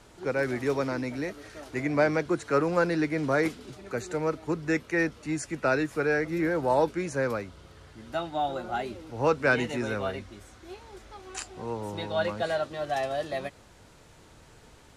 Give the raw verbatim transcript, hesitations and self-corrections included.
करा है वीडियो बनाने के लिए, लेकिन भाई मैं कुछ करूँगा नहीं, लेकिन भाई कस्टमर खुद देख के चीज़ की तारीफ करेगा कि ये वाव पीस है भाई, एकदम वाव है भाई, बहुत प्यारी चीज़ है भाई। ओह, इसमें और एक कलर अपने पास आया हुआ है।